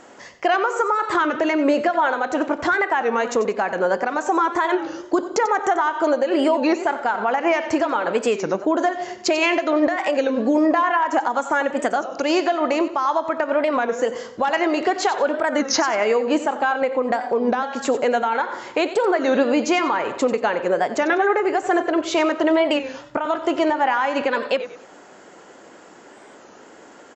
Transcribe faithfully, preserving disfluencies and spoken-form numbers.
ക്രമസമാധാനത്തിലെ മികവാണ് മറ്റൊരു പ്രധാന കാര്യമായി ചൂണ്ടിക്കാട്ടുന്നത്. ക്രമസമാധാനം കുറ്റമറ്റതാക്കുന്നതിൽ യോഗി സർക്കാർ വളരെയധികമാണ് വിജയിച്ചത്. കൂടുതൽ ചെയ്യേണ്ടതുണ്ട് എങ്കിലും ഗുണ്ടാരാജ് അവസാനിപ്പിച്ചത് സ്ത്രീകളുടെയും പാവപ്പെട്ടവരുടെയും മനസ്സിൽ വളരെ മികച്ച ഒരു പ്രതിച്ഛായ യോഗി സർക്കാരിനെ കൊണ്ട് ഉണ്ടാക്കിച്ചു എന്നതാണ് ഏറ്റവും വലിയൊരു വിജയമായി ചൂണ്ടിക്കാണിക്കുന്നത്. ജനങ്ങളുടെ വികസനത്തിനും ക്ഷേമത്തിനും വേണ്ടി പ്രവർത്തിക്കുന്നവരായിരിക്കണം